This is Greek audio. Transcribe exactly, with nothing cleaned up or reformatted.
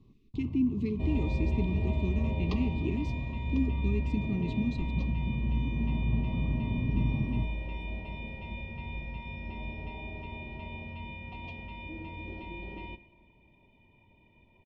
και την βελτίωση στην μεταφορά ενέργειας που ο εξυγχρονισμός αυτό.